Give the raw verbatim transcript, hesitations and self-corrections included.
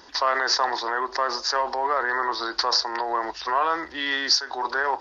Това не е само за него, това е за цяла България. Именно заради това съм много емоционален и се гордея от